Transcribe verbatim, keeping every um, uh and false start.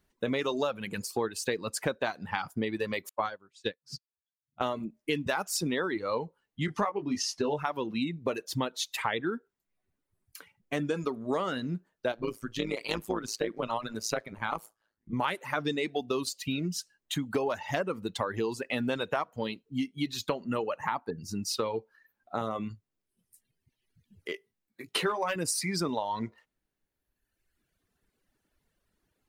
They made eleven against Florida State. Let's cut that in half. Maybe they make five or six. Um, in that scenario, you probably still have a lead, but it's much tighter. And then the run that both Virginia and Florida State went on in the second half might have enabled those teams to go ahead of the Tar Heels. And then at that point, you, you just don't know what happens. And so um, it, Carolina season long,